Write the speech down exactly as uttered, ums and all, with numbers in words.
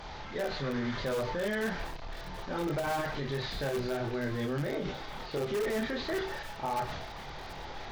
Yep, so the detail up there. On the back, it just says uh, where they were made. So if you're interested, uh,